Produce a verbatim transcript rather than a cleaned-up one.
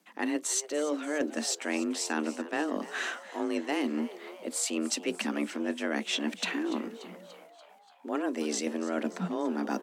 and had still heard the strange sound of the bell, only then it seemed to be coming from the direction of town. One of these even wrote a poem about